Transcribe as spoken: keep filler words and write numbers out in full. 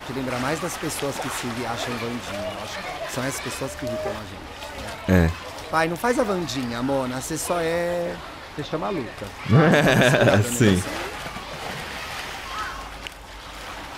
De lembrar mais das pessoas que se acham Wandinha. Eu acho que são essas pessoas que irritam a gente. Né? É. Pai, não faz a Wandinha, Mona. Você só é... Você chama a Luca. É, sim.